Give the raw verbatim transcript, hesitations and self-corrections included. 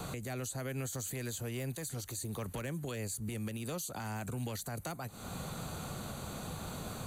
Eh, ya lo saben nuestros fieles oyentes, los que se incorporen, pues bienvenidos a Rumbo Startup.